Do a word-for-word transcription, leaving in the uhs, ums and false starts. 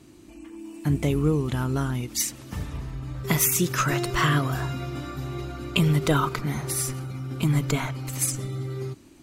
and they ruled our lives. A secret power, in the darkness, in the depths.